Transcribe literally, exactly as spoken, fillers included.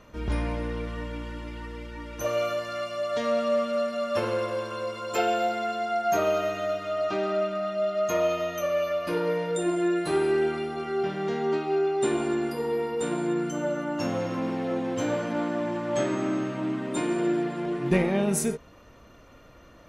Dance it